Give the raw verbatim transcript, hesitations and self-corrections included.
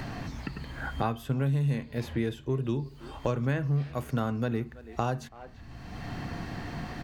आप सुन रहे हैं एस बी एस उर्दू और मैं हूं अफनान मलिक। आज